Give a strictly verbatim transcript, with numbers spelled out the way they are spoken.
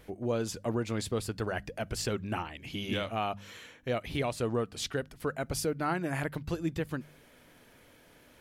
was originally supposed to direct episode nine. He yep. uh, you know, he also wrote the script for episode nine, and it had a completely different